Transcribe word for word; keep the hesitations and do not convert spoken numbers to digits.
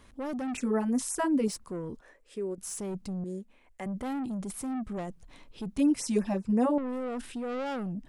"Why don't you run a Sunday school?" he would say to me, and then in the same breath, "He thinks you have no will of your own."